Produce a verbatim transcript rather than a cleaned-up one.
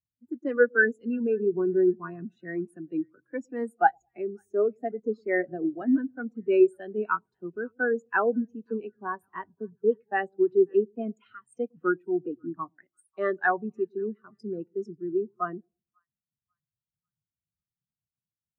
It's September first, and you may be wondering why I'm sharing something for Christmas, but I'm so excited to share that one month from today, Sunday, October first, I will be teaching a class at the Bake Fest, which is a fantastic virtual baking conference. And I will be teaching you how to make this really fun